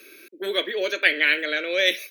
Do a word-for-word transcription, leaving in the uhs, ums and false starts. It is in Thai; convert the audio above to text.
กูกับพี่โอ๊ตจะแต่งงานกันแล้วนะเว้ย